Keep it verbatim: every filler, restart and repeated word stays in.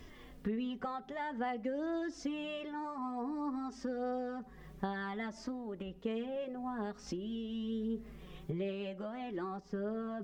Puis quand la vague s'élance à l'assaut des quais noircis, les goélands se